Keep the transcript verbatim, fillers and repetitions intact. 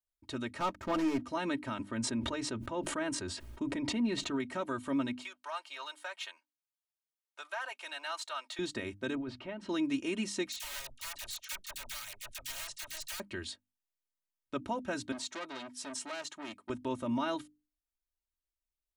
to the COP twenty-eight climate conference in place of Pope Francis, who continues to recover from an acute bronchial infection. The Vatican announced on Tuesday that it was canceling the eighty-six-year-old pontiff's trip to Dubai at the behest of his doctors. The Pope has been struggling since last week with both a mild